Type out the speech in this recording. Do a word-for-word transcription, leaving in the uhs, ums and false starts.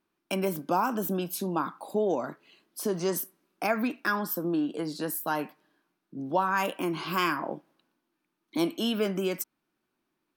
And this bothers me to my core, to just every ounce of me is just like, why and how? And even the